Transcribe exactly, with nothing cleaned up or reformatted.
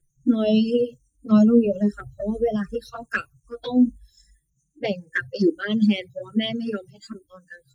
น้อยน้อยลงเยอะเลยค่ะเพราะว่าเวลาที่เข้ากะก็ต้องแบ่งกลับไปอยู่บ้านแทนเพราะว่าแม่ไม่ยอมให้ทำตอนกลางคืน